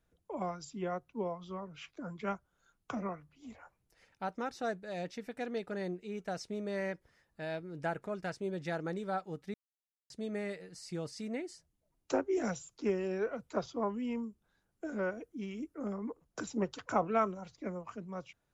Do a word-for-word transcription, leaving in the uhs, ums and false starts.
اذیت و آزار و شکنجه قرار بگیرن. اتمر صاحب، چی فکر میکنین این تصمیم در کل تصمیم جرمنی و اتریش تصمیم سیاسی نیست؟ طبیعی است که تصامیم این قسمی که قبلا عرض کردم خدمت